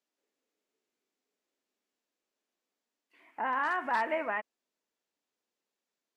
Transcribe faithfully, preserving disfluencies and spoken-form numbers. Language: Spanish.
Ah, vale, vale.